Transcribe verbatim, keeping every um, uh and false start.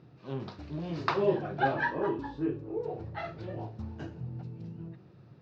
Mm. Mm. Oh my god. Oh shit. Oh. Oh.